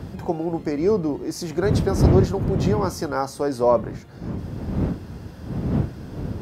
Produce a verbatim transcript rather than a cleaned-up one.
Muito comum no período, esses grandes pensadores não podiam assinar suas obras.